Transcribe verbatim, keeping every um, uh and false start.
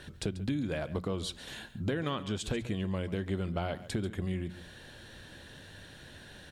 to do that, because they're not just taking your money, they're giving back to the community.